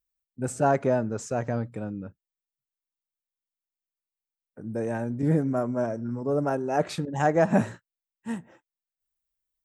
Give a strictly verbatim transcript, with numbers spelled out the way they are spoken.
ده الساعة كام؟ ده الساعة كام الكلام ده؟ ده يعني دي ما ما الموضوع ده ما قلقكش من حاجة؟